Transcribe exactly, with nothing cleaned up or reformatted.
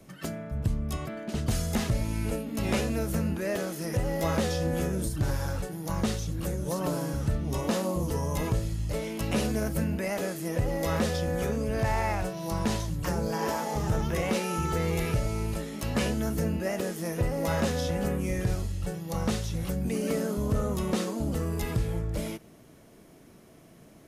Ain't nothing better than watching you smile, watching you smile. Whoa, whoa. Ain't nothing better than watching you laugh, watching out loud, my baby. Ain't nothing better than watching you, watching me.